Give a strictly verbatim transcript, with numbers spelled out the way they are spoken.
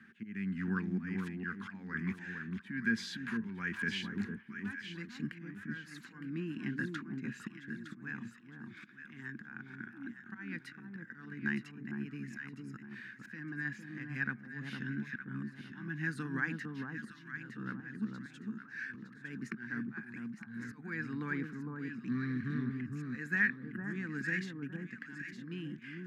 dedicating your life and your calling to this pro-life issue. My conviction came first for me in the twentieth century as well. And uh, prior to the early nineteen eighties, I was a feminist that had abortions. A woman has a right to right to the the baby's not her body. So where's the lawyer for the baby? Mm-hmm. So as that realization began to come to me,